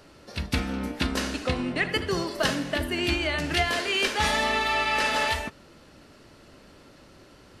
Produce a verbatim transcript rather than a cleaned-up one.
Y convierte tu fantasía en realidad.